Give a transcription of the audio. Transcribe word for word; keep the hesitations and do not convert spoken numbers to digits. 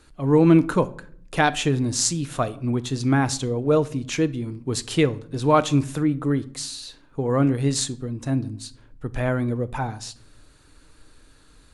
A Roman cook, captured in a sea fight in which his master, a wealthy tribune, was killed, is watching three Greeks, who are under his superintendence, preparing a repast.